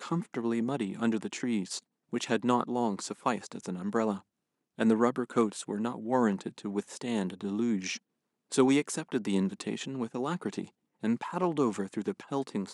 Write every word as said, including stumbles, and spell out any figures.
comfortably muddy under the trees, which had not long sufficed as an umbrella, and the rubber coats were not warranted to withstand a deluge. So we accepted the invitation with alacrity, and paddled over through the pelting